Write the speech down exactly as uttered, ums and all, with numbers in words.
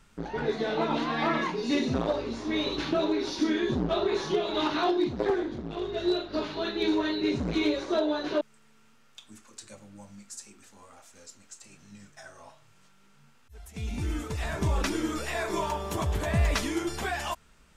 This what it's me, no it's true, oh it's wrong or how we do. On the look of money when this here, so I know. We've put together one mixtape before our first mixtape, New Era. New Era, New Era, prepare you better.